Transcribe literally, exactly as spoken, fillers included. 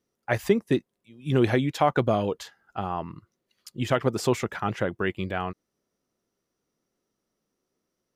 I think that, you know, how you talk about, um, you talked about the social contract breaking down.